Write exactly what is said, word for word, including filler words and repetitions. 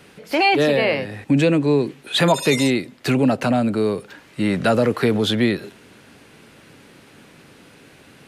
새지를. 네. 문제는 그 쇠막대기 들고 나타난 그 이 나다르크의 모습이